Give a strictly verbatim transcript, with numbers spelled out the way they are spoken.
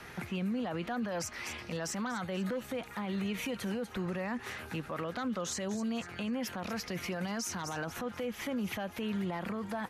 cien mil habitantes en la semana del doce al dieciocho de octubre y por lo tanto se une en estas restricciones a Balazote, Cenizate, La Roda